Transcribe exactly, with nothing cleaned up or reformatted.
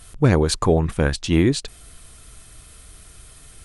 Where was corn first used?